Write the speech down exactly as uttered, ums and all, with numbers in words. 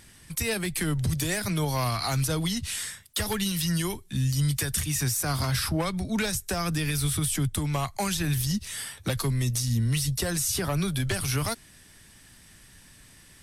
Avec Boudère, Nora Hamzaoui, Caroline Vigneault, l'imitatrice Sarah Schwab ou la star des réseaux sociaux Thomas Angelvi, la comédie musicale Cyrano de Bergerac.